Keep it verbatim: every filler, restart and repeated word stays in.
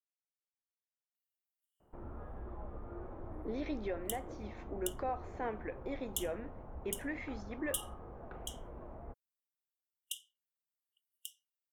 L'iridium natif ou le corps simple iridium est plus fusible